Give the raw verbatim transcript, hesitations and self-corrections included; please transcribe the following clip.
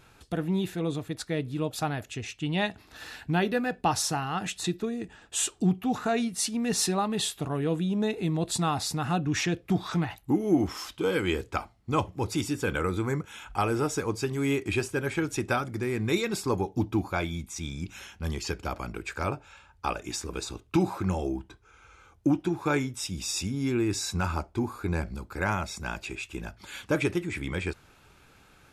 první filozofické dílo psané v češtině, najdeme pasáž, cituji, s utuchajícími silami strojovými i mocná snaha duše tuchne. Uf, to je věta. No, moc jí sice nerozumím, ale zase oceňuji, že jste našel citát, kde je nejen slovo utuchající, na něž se ptá pan Dočkal, ale i sloveso tuchnout. Utuchající síly, snaha tuchne, no krásná čeština. Takže teď už víme, že